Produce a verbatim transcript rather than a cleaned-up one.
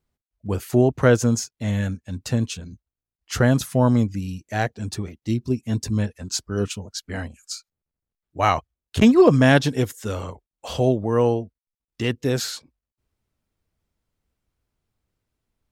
with full presence and intention, transforming the act into a deeply intimate and spiritual experience. Wow. Can you imagine if the whole world did this?